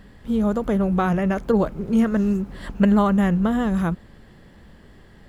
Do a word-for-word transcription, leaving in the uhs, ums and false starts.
พี่เขาต้องไปโรงพยาบาลแล้วนะตรวจเนี่ยมันมันรอนานมากค่ะ